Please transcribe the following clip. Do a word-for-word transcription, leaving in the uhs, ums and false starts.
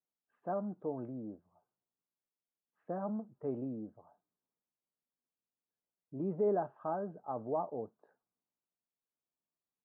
Ferme ton livre. Ferme tes livres. Lisez la phrase à voix haute.